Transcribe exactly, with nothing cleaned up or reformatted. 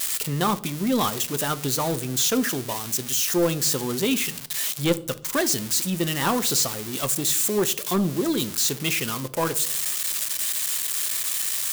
cannot be realized without dissolving social bonds and destroying civilization. Yet the presence, even in our society, of this forced, unwilling submission on the part of